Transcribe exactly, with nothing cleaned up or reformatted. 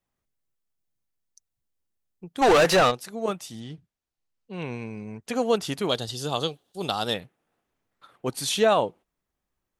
对我来讲，这个问题，嗯，这个问题对我来讲其实好像不难诶，我只需要